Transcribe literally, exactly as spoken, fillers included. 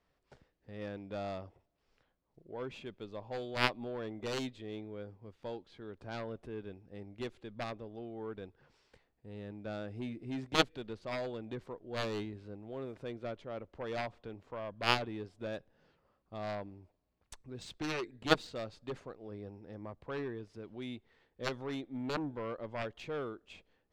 And uh, worship is a whole lot more engaging with, with folks who are talented and, and gifted by the Lord. And and uh, he, He's gifted us all in different ways. And one of the things I try to pray often for our body is that um, the Spirit gifts us differently. And, and my prayer is that we, every member of our church,